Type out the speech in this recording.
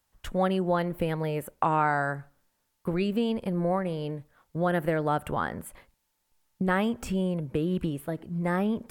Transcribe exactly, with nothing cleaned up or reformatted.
twenty-one families are grieving and mourning one of their loved ones. nineteen babies, like nineteen